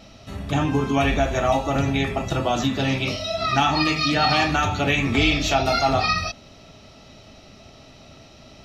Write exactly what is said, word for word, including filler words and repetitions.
कि हम गुरुद्वारे का घेराव करेंगे, पत्थरबाजी करेंगे, ना हमने किया है, ना करेंगे इंशाअल्लाह ताला।